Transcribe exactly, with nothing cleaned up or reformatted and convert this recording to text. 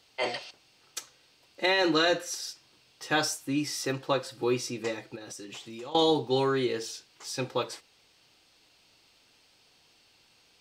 And let's test the Simplex voice evac message, the all glorious Simplex.